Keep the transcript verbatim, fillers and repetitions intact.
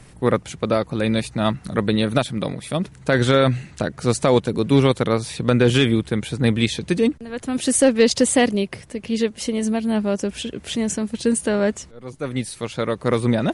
akurat przypadała kolejność na robienie w naszym domu świąt. Także tak, zostało tego dużo, teraz się będę żywił tym przez najbliższy tydzień. Nawet mam przy sobie jeszcze sernik, taki, żeby się nie zmarnował, to przy, przyniosłam poczęstować. Rozdawnictwo szeroko rozumiane.